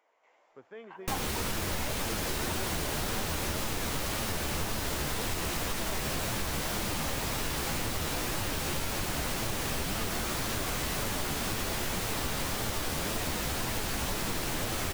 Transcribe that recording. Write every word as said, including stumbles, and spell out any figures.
But things need